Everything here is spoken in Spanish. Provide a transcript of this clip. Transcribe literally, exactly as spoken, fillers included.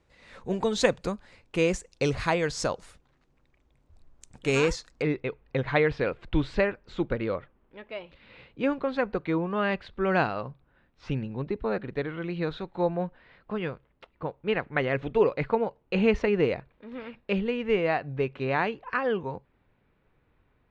Un concepto que es el higher self. Que ¿Ah? es el, el, el higher self, tu ser superior. Okay. Y es un concepto que uno ha explorado sin ningún tipo de criterio religioso como, coño, como, mira, vaya, el futuro. Es como, es esa idea. Uh-huh. Es la idea de que hay algo